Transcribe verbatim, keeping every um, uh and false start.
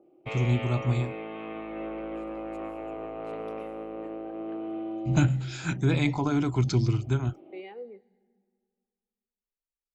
Durmayı bırakmayı. Ve en kolay öyle kurtulur, değil mi? Yani.